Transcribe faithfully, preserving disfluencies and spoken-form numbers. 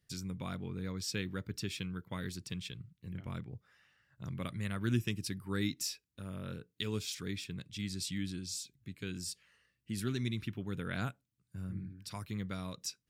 in the Bible. They always say repetition requires attention in yeah. the Bible. Um, but man, I really think it's a great uh, illustration that Jesus uses because he's really meeting people where they're at, um, mm. talking about